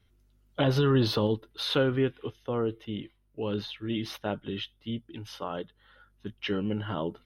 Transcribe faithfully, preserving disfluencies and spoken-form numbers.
As a result, Soviet authority was re-established deep inside the German-held